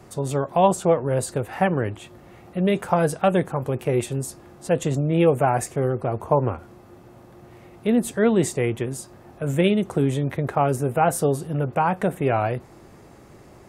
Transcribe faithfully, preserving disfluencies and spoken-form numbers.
vessels are also at risk of hemorrhage and may cause other complications such as neovascular glaucoma. In its early stages, a vein occlusion can cause the vessels in the back of the eye